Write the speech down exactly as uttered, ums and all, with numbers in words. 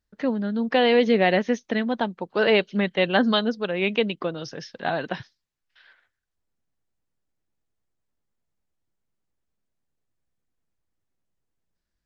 Que uno nunca debe llegar a ese extremo tampoco de meter las manos por alguien que ni conoces, la verdad.